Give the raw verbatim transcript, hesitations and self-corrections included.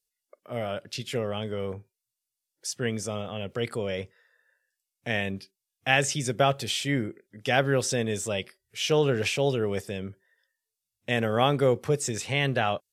uh, Chicho Arango springs on, on a breakaway, and as he's about to shoot, Gabrielsen is like shoulder to shoulder with him, and Arango puts his hand out